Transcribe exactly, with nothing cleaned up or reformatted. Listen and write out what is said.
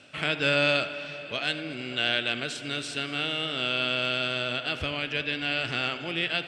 حدا وأنا لمسنا السماء فوجدناها ملئت